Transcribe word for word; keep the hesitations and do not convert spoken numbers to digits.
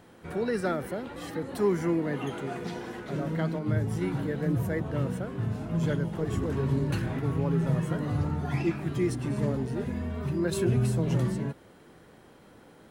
Pour les enfants, je fais toujours un détour. Alors, quand on m'a dit qu'il y avait une fête d'enfants, j'avais pas le choix de venir pour voir les enfants, écouter ce qu'ils ont à me dire, puis m'assurer qu'ils sont gentils.